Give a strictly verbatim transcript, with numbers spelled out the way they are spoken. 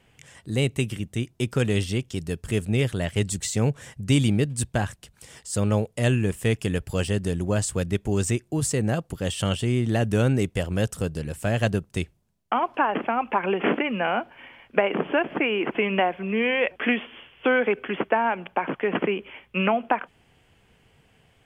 l'intégrité écologique et de prévenir la réduction des limites du parc. Selon elle, le fait que le projet de loi soit déposé au Sénat pourrait changer la donne et permettre de le faire adopter. En passant par le Sénat, ben ça, c'est, c'est une avenue plus sûre et plus stable parce que c'est non partisan.